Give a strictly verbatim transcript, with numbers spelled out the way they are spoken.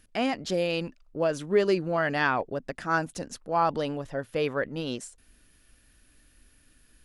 Aunt Jane was really worn out with the constant squabbling with her favorite niece.